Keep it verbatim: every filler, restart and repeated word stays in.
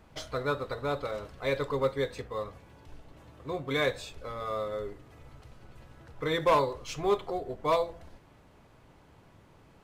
тогда-то, тогда-то, а я такой в ответ, типа, ну, блядь, э, проебал шмотку, упал,